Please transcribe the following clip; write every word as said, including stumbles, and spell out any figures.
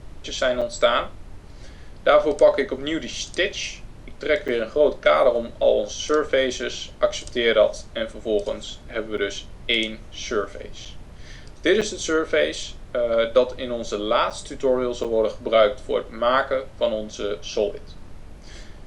zijn ontstaan. Daarvoor pak ik opnieuw die stitch. Ik trek weer een groot kader om al onze surfaces, accepteer dat en vervolgens hebben we dus één surface. Dit is het surface uh, dat in onze laatste tutorial zal worden gebruikt voor het maken van onze solid.